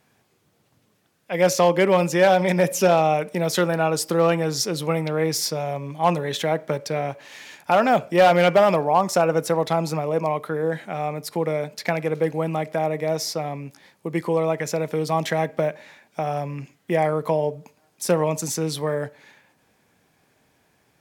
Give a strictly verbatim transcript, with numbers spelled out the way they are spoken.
I guess all good ones. Yeah. I mean, it's, uh, you know, certainly not as thrilling as, as winning the race um, on the racetrack, but uh, I don't know. Yeah. I mean, I've been on the wrong side of it several times in my late model career. Um, it's cool to, to kind of get a big win like that, I guess. Um, would be cooler, like I said, if it was on track, but um, yeah, I recall several instances where